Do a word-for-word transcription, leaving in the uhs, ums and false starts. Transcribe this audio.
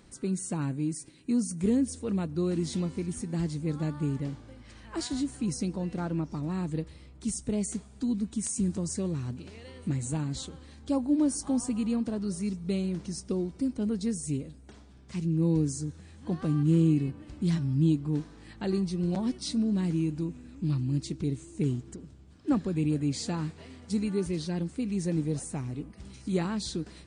indispensáveis e os grandes formadores de uma felicidade verdadeira. Acho difícil encontrar uma palavra que expresse tudo o que sinto ao seu lado, mas acho que algumas conseguiriam traduzir bem o que estou tentando dizer. Carinhoso, companheiro e amigo, além de um ótimo marido, um amante perfeito. Não poderia deixar de lhe desejar um feliz aniversário. E acho